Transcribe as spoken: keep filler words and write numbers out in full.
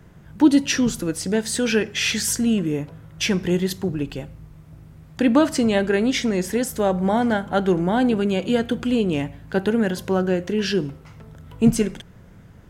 будет чувствовать себя все же счастливее, чем при республике. Прибавьте неограниченные средства обмана, одурманивания и отупления, которыми располагает режим. Интеллектуальный